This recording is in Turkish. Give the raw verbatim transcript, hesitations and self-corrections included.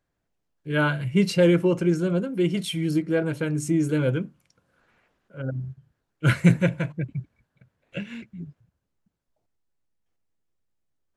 Ya hiç Harry Potter izlemedim ve hiç Yüzüklerin Efendisi izlemedim. Ee,